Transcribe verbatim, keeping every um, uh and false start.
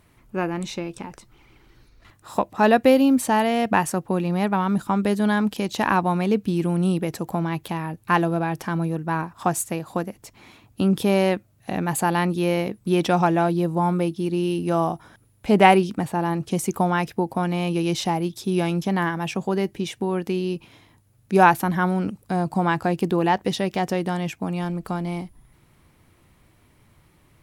زدن شرکت. خب حالا بریم سر بسا پلیمر و من میخوام بدونم که چه عوامل بیرونی به تو کمک کرد علاوه بر تمایل و خواسته خودت. اینکه مثلا یه یه جا حالا یه وام بگیری یا پدری مثلا کسی کمک بکنه یا یه شریکی، یا اینکه نه همشو خودت پیش بردی، یا اصلا همون کمک هایی که دولت به شرکت های دانش بنیان میکنه.